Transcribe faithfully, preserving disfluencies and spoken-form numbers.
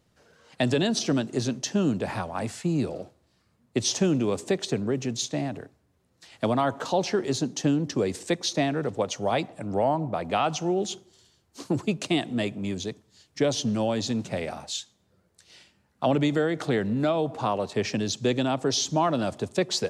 And an instrument isn't tuned to how I feel. It's tuned to a fixed and rigid standard. And when our culture isn't tuned to a fixed standard of what's right and wrong by God's rules, we can't make music, just noise and chaos. I want to be very clear. No politician is big enough or smart enough to fix this.